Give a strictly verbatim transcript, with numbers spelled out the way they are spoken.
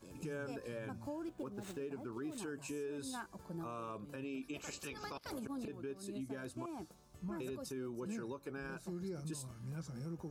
and what the state of the research is, um, any interesting thoughts or tidbits that you guys might related to what you're looking at. Just